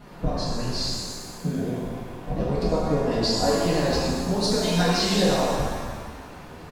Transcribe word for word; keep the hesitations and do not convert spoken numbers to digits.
Box nice. Muito bacana isso. Aí, né, música de raiz geral.